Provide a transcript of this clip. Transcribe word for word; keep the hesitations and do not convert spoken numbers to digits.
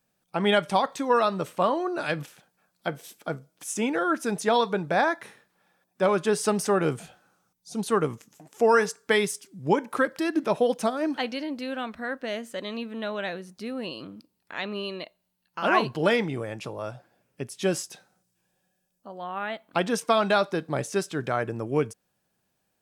I mean, I've talked to her on the phone. I've, I've, I've seen her since y'all have been back. That was just some sort of, some sort of forest-based wood cryptid the whole time. I didn't do it on purpose. I didn't even know what I was doing. I mean, I, I don't blame you, Angela. It's just a lot. I just found out that my sister died in the woods.